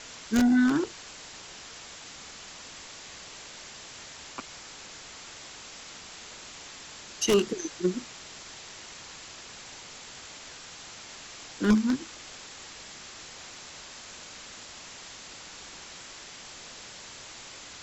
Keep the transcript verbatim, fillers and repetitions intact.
Ujú. Sí, claro. Ujú.